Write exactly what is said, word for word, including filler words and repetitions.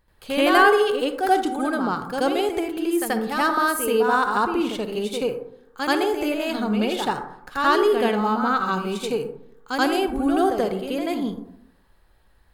ખેલાડી એક જ ગુણમાં ગમે તેટલી સંખ્યામાં સેવા આપી શકે છે અને તેને હંમેશા ખાલી ગણવામાં આવે છે અને ભૂલો તરીકે નહીં.